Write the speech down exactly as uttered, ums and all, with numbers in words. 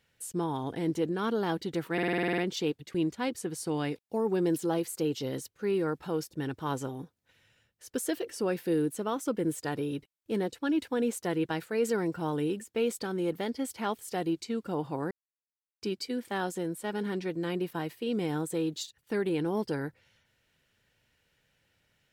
small and did not allow to differentiate between types of soy or women's life stages pre- or post-menopausal. Specific soy foods have also been studied in a twenty twenty study by Fraser and colleagues based on the Adventist Health Study two cohort, two thousand seven hundred ninety-five females aged thirty and older.